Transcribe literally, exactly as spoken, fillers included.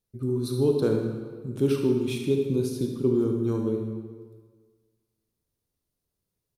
Był złotem, wyszło mi świetne z tej próby ogniowej.